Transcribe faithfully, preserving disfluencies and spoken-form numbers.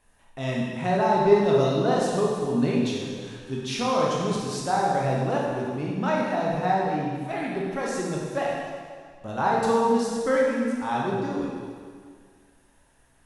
And had I been of a less hopeful nature, the charge Mister Stiver had left with me might have had a very depressing effect. But I told Missus Perkins I would do it.